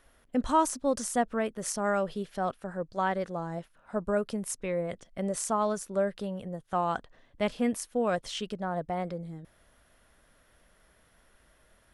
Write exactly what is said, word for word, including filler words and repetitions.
Impossible to separate the sorrow he felt for her blighted life, her broken spirit, and the solace lurking in the thought that henceforth she could not abandon him.